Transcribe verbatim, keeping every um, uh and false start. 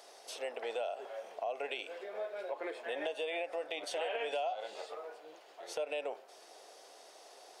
incident మీద already నిన్న జరిగినటువంటి ఇన్సిడెంట్ మీద సార్ నేను